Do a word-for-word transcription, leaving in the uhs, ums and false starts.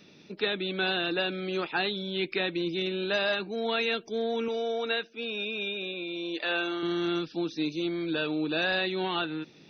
بما لم يحيك به الله ويقولون في أنفسهم لولا يعذب